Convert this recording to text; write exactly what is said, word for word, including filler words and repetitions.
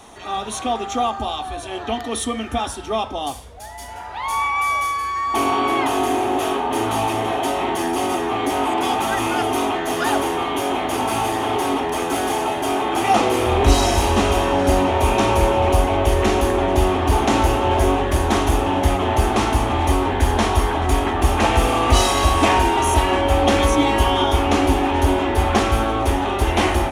Uh, this is called the drop-off, as in don't go swimming past the drop-off.